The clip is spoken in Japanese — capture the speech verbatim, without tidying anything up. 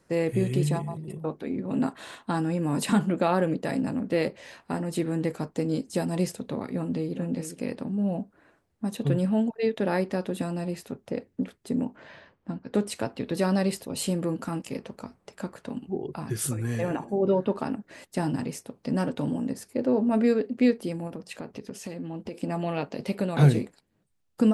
で、ビューティージャーナリストというような、あの、今はジャンルがあるみたいなので、あの、自分で勝手にジャーナリストとは呼んでいるんですけれども、まあ、ちょっと日本語で言うとライターとジャーナリストってどっちも、なんかどっちかっていうと、ジャーナリストは新聞関係とかって書くと思う、あ、そうですそういったようなね。報道とかのジャーナリストってなると思うんですけど、まあ、ビュー、ビューティーもどっちかっていうと専門的なものだったり、テクノロジー、はい。